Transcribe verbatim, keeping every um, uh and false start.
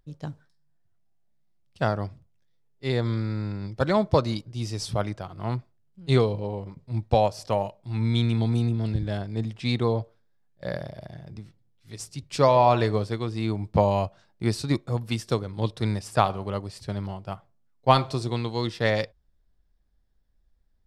vita. Chiaro. Ehm, parliamo un po' di, di sessualità, no? Io un po' sto un minimo minimo nel, nel giro eh, di vesticciole, cose così, un po' di questo tipo. Ho visto che è molto innestato con la questione moda. Quanto secondo voi c'è